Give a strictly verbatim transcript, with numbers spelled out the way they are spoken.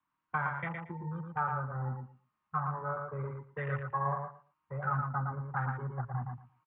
هر کسی می‌تواند آن را به دلخواه به آنها پنجه دهد.